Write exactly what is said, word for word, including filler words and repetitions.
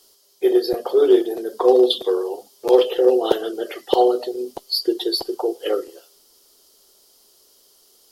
It is included in the Goldsboro, North Carolina Metropolitan Statistical Area.